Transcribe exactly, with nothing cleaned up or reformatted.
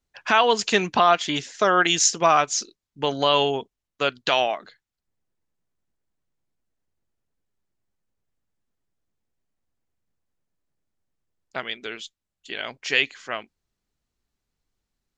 How is Kenpachi thirty spots below the dog? I mean, there's, you know, Jake from